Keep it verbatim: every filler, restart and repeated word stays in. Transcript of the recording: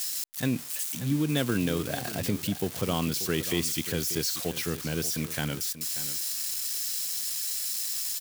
And you would never know that. I think people put on this brave face because this culture of medicine kind of